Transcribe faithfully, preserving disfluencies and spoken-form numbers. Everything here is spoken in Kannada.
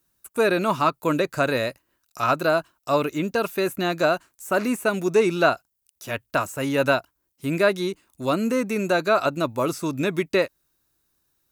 ಸಾಫ್ಟ್ವೇರೇನೋ ಹಾಕ್ಕೊಂಡೆ ಖರೇ ಆದ್ರ ಅವ್ರ್ ಇಂಟರ್ಫೇಸ್ನ್ಯಾಗ ಸಲೀಸಂಬುದೇ ಇಲ್ಲಾ ಕೆಟ್ಟ್ ಅಸೈಯದ, ಹಿಂಗಾಗಿ ವಂದೇ ದಿನ್ದಾಗ ಅದ್ನ ಬಳ್ಸೂದ್ನೇ ಬಿಟ್ಟೆ.